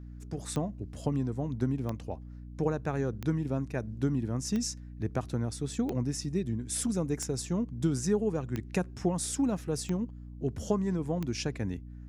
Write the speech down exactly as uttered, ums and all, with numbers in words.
pour cent au premier novembre deux mille vingt-trois. Pour la période deux mille vingt-quatre deux mille vingt-six, les partenaires sociaux ont décidé d'une sous-indexation de zéro virgule quatre points sous l'inflation au premier novembre de chaque année.